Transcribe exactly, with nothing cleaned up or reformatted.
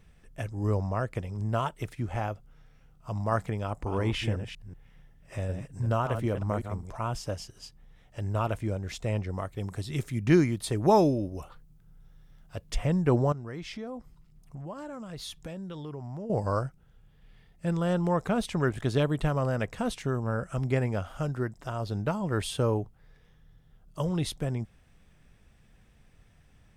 at real marketing, not if you have a marketing operation, oh, yeah. and uh, not if you have marketing processes, and not if you understand your marketing. Because if you do, you'd say, whoa, a ten to one ratio? Why don't I spend a little more and land more customers? Because every time I land a customer, I'm getting one hundred thousand dollars. So only spending